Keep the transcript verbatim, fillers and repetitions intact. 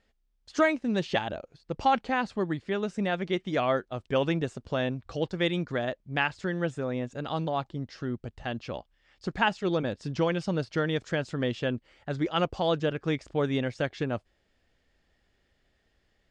Strength in the Shadows, the podcast where we fearlessly navigate the art of building discipline, cultivating grit, mastering resilience, and unlocking true potential. Surpass your limits and join us on this journey of transformation as we unapologetically explore the intersection of